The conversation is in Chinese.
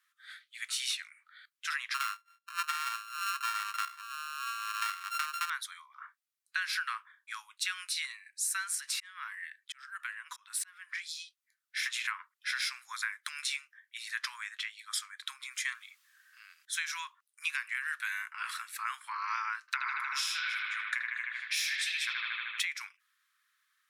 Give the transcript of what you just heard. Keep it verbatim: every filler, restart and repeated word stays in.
一个畸形，就是你知道万左右吧。但是呢，有将近三四千万人，就是日本人口的三分之一，实际上是生活在东京以及它周围的这一个所谓的东京圈里。嗯，所以说你感觉日本啊很繁华、大都市这种感觉，实际上这种